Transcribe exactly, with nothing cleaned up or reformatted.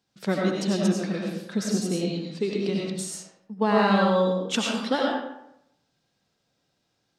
from in terms of kind of Christmassy food and gifts? Well, chocolate.